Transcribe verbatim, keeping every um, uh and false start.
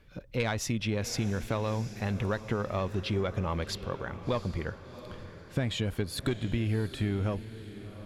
A I C G S Senior Fellow and Director of the Geoeconomics Program. Welcome, Peter. Thanks, Jeff. It's good to be here to help